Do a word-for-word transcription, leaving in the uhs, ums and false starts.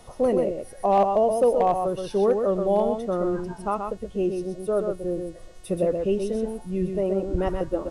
clinics also offer short or long-term detoxification services to their patients using methadone.